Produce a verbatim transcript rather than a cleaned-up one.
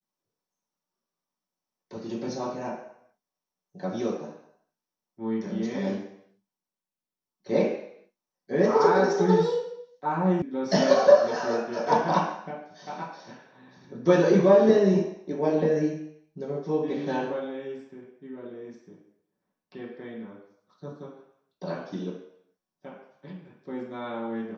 Porque yo pensaba que era gaviota, Muy pero no estaba bien. ahí. ¿Qué? ¿Me habías dicho que Ah, no estaba estoy... ahí? Ay, lo siento, me equivoqué. Bueno, igual le di, igual le di. No me puedo Sí, quejar. igual leíste, igual leíste. Qué pena. Tranquilo. Pues nada, bueno.